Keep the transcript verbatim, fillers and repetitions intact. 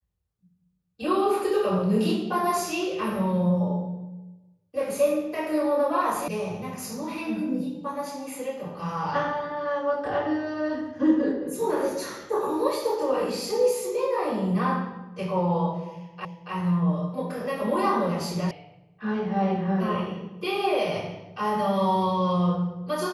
洋服とかも脱ぎっぱなし、あの、なんか洗濯物はせで、なんかその辺うん。で脱ぎっぱなしにするとか。ああ、分かる。そうなんです。ちょっとこの人とは一緒に住めないなってこう、ああの、もう、かなんかモヤモヤしだはいはいはい。はい。で、あの、ま、ちょ